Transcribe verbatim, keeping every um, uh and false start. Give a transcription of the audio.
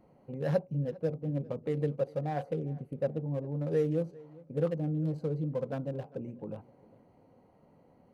y meterte en el papel del personaje, identificarte con alguno de ellos, y creo que también eso es importante en las películas.